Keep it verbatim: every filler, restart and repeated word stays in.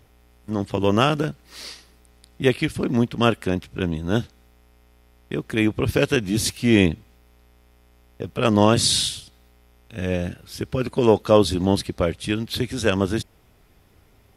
não falou nada. E aqui foi muito marcante para mim, né? Eu creio, o profeta disse que é para nós, é, você pode colocar os irmãos que partiram, se você quiser, mas